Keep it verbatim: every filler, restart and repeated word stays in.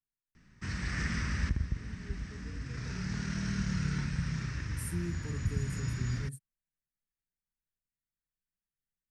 Sí, porque esos finales